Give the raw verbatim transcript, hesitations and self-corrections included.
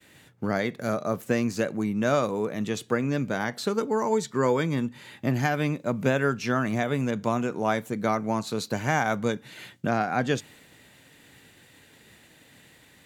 right, uh, of things that we know and just bring them back so that we're always growing and, and having a better journey, having the abundant life that God wants us to have. But uh, I just...